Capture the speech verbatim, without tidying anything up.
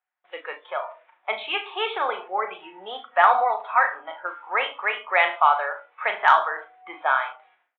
the good kill, and she occasionally wore the unique Balmoral tartan that her great-great-grandfather, Prince Albert, designed.